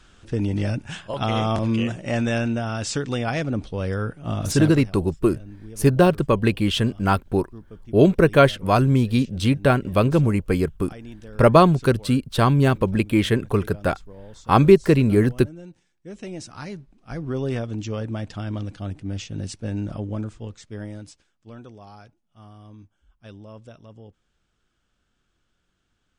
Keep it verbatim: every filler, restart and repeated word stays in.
opinion yet. Okay, um, okay. And then uh, certainly I have an employer. Uh, சிறுகதை தொகுப்பு Siddharth publication Nagpur. Om Prakash Valmiki Joothan வங்க மொழிபெயர்ப்பு. Prabha Mukherjee Samya publication Kolkata. அம்பேத்கரின் எழுத்து. The other thing is, I I really have enjoyed my time on the County Commission. It's been a wonderful experience. Learned a lot. Um, I love that level of